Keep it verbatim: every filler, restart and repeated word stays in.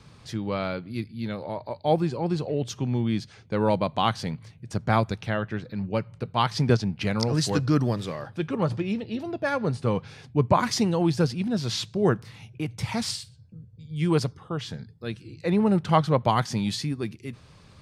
to uh, you, you know all, all these all these old school movies that were all about boxing. It's about the characters and what the boxing does in general. At least for, the good ones are the good ones, but even even the bad ones though. What boxing always does, even as a sport, it tests you as a person. Like anyone who talks about boxing, you see like it.